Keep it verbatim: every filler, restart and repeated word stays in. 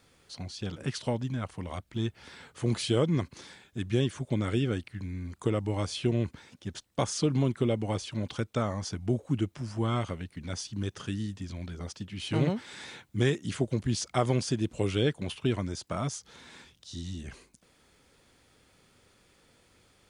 essentiel extraordinaire, il faut le rappeler, fonctionne, eh bien, il faut qu'on arrive avec une collaboration qui n'est pas seulement une collaboration entre États, hein, c'est beaucoup de pouvoir avec une asymétrie, disons, des institutions, mmh. mais il faut qu'on puisse avancer des projets, construire un espace qui